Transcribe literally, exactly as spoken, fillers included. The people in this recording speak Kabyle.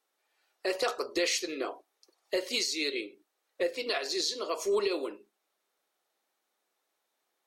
a taqeddact-nneɣ, a tiziri, a tin ɛzizen ɣef wulawen.